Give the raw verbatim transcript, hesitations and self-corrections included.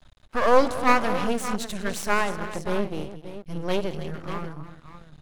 Her old father hastened to her side with the baby and laid it in her arm.